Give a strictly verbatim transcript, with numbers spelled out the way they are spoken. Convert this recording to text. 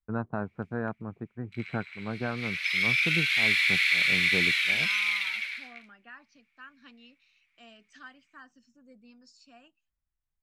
Üstüne felsefe yapma fikri hiç aklıma gelmemişti. Nasıl bir felsefe öncelikle? Ya sorma gerçekten hani e, tarih felsefesi dediğimiz şey